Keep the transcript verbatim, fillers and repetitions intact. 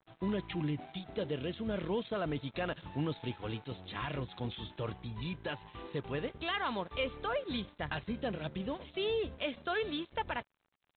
una chuletita de res, una rosa a la mexicana, unos frijolitos charros con sus tortillitas. ¿Se puede? Claro, amor, estoy lista. ¿Así tan rápido? Sí, estoy lista para...